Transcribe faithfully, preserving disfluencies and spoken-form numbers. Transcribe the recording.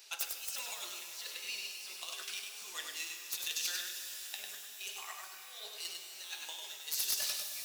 Uh, to be some more leadership, maybe meet some other people who are new to the church. And really our, our goal in that moment is just to help you